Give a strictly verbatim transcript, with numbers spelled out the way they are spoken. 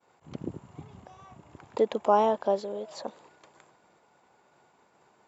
ты тупая оказывается